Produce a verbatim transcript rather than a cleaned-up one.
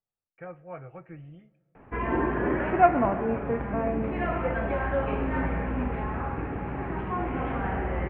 Cavrois le recueillit. 실업은 어디 있을까요?